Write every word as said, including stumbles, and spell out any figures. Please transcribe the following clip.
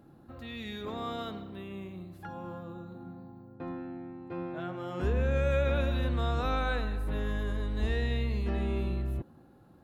Do you want me for? Am I living my life in eighty?